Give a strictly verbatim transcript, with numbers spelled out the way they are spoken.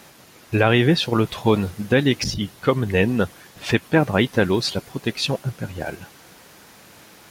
L'arrivée sur le trône d'Alexis Comnène fait perdre à Italos la protection impériale.